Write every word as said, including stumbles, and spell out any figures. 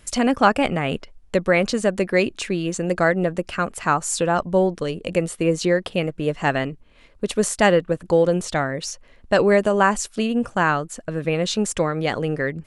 ten o'clock at night, the branches of the great trees in the garden of the Count's house stood out boldly against the azure canopy of heaven, which was studded with golden stars, but where the last fleeting clouds of a vanishing storm yet lingered.